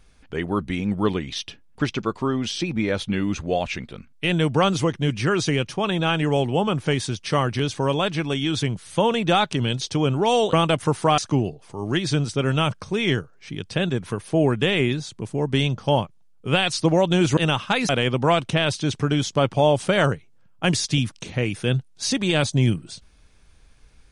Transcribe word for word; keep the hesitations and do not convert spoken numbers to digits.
They were being released. Christopher Cruz, C B S News, Washington. In New Brunswick, New Jersey, a twenty-nine-year-old woman faces charges for allegedly using phony documents to enroll Roundup for Fry school for reasons that are not clear. She attended for four days before being caught. That's the World News in a high day. The broadcast is produced by Paul Ferry. I'm Steve Kathan, C B S News.